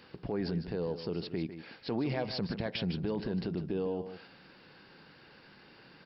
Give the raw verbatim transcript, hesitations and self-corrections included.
poison pill, so to speak. So we have some protections built into the bill